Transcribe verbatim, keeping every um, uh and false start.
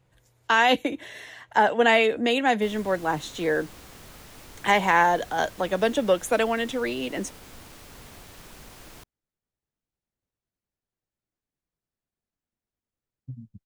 I, uh, when I made my vision board last year, I had uh, like a bunch of books that I wanted to read, and so